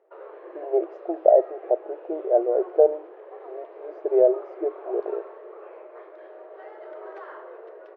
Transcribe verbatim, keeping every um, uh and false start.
Die nächsten beiden Kapitel erläutern, wie dies realisiert wurde.